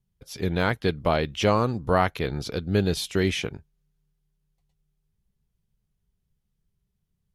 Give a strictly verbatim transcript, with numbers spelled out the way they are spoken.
enacted by John Bracken's administration.